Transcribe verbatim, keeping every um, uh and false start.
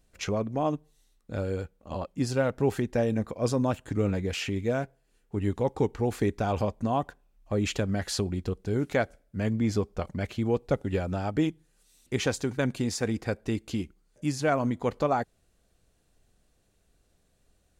kapcsolatban az Izrael profétáinak az a nagy különlegessége, hogy ők akkor profétálhatnak, ha Isten megszólította őket, megbízottak, meghívottak, ugye a nábi, és ezt ők nem kényszeríthették ki. Izrael, amikor talál